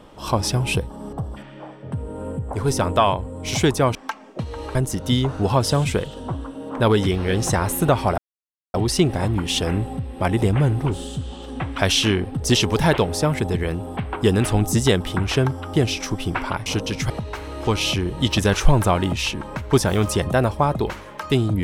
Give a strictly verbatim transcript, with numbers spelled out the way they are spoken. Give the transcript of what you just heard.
好香水。你会想到是睡觉喷几滴五号香水，那位引人遐思的好莱坞性感女神玛丽莲梦露，还是即使不太懂香水的人也能从极简瓶身辨识出品牌，是指穿，或是一直在创造历史，不想用简单的花朵定义女